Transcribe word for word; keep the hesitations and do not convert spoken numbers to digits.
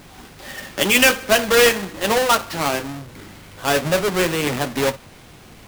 And you know, Banbury, in all that time, I've never really had the opportunity